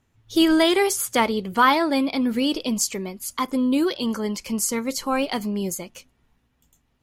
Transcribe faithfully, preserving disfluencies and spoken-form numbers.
He later studied violin and reed instruments at the New England Conservatory of Music.